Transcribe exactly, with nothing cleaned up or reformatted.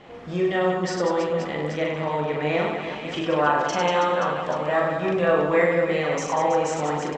You know who's going and getting all your mail. If you go out of town or whatever, you know where your mail is always going to be.